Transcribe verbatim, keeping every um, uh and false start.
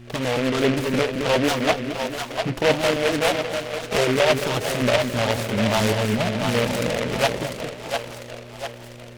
Sanırım böyle bir problem var. Bu problemleri de yavaş yavaş şimdi aslında aslında